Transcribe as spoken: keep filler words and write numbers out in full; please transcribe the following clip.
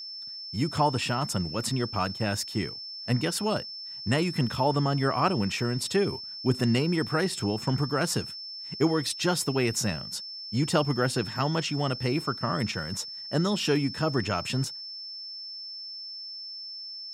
You call the shots on what's in your podcast queue. And guess what? Now you can call them on your auto insurance too with the Name Your Price tool from Progressive. It works just the way it sounds. You tell Progressive how much you want to pay for car insurance, and they'll show you coverage options.